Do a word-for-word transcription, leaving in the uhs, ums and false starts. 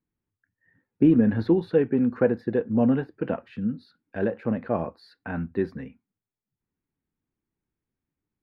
Beeman has also been credited at Monolith Productions, Electronic Arts, and Disney.